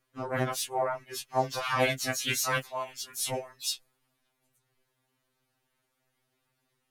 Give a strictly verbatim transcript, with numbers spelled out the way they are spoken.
The ram swarm is prone to high-intensity cyclones and storms.